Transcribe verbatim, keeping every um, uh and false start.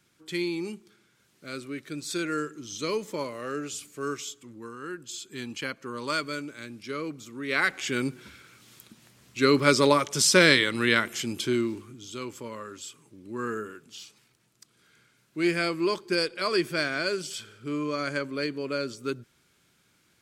As we consider Zophar's first words in chapter eleven and Job's reaction. Job has a lot to say in reaction to Zophar's words. We have looked at Eliphaz, who I have labeled as the